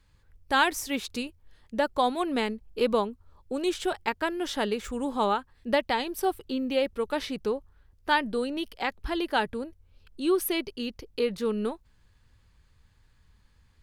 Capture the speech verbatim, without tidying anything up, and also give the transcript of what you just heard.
তাঁর সৃষ্টি the common man এবং ঊনিশশো একান্ন সালে শুরু হওয়া দ্য টাইমস অফ ইন্ডিয়ায় প্রকাশিত তাঁর দৈনিক একফালি কার্টুন ইউ সেড ইট এর জন্য।